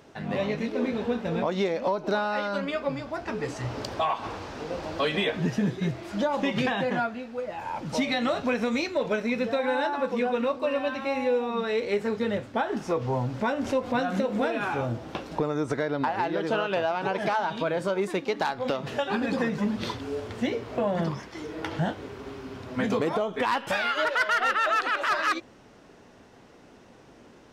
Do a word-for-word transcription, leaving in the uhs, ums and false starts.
Ya, ya estoy conmigo, cuéntame. Oye, otra... ¿Has dormido conmigo cuántas veces? Ah, hoy día. Ya, porque usted no abrí weá. Chica, no, por eso mismo, por eso yo te estoy aclarando, porque yo conozco realmente que yo, esa cuestión es falso, po. Falso, falso, falso. Cuando te sacáis la mano. Al ocho no le daban arcadas, por eso dice, ¿qué tanto? ¿Sí? O... ¿Ah? Me tocaste. Me tocaste.